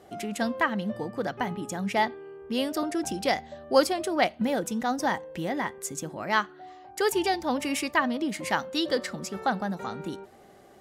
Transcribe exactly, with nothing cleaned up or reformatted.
支撑大明国库的半壁江山。明宗朱祁镇，我劝诸位没有金刚钻，别揽瓷器活呀。朱祁镇同志是大明历史上第一个宠幸宦官的皇帝。